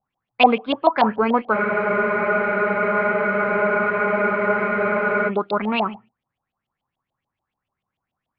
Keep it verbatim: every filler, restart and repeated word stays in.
El equipo campeón del torneo.